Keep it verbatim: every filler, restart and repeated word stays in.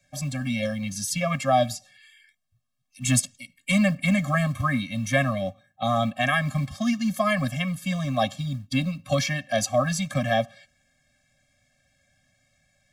some dirty air. He needs to see how it drives just in a, in a Grand Prix in general. Um, and I'm completely fine with him feeling like he didn't push it as hard as he could have.